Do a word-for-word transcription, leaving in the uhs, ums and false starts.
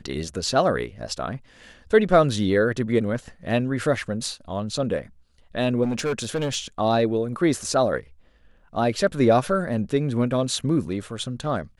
is the salary, asked I. Thirty pounds a year to begin with, and refreshments on Sunday. And when the church is finished, I will increase the salary. I accepted the offer, and things went on smoothly for some time.